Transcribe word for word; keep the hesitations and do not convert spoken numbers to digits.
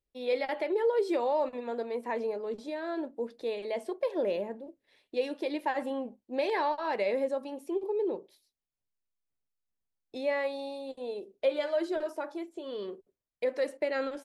E ele até me elogiou, me mandou mensagem elogiando, porque ele é super lerdo. E aí o que ele fazia em meia hora, eu resolvi em cinco minutos. E aí ele elogiou, só que assim, eu tô esperando